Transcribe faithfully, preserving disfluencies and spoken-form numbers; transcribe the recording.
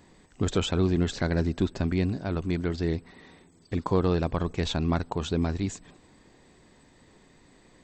Nuestro saludo y nuestra gratitud también a los miembros del coro de la parroquia de San Marcos de Madrid,